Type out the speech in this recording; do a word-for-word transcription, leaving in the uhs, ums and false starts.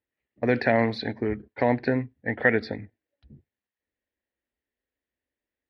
Other towns include Cullompton and Crediton.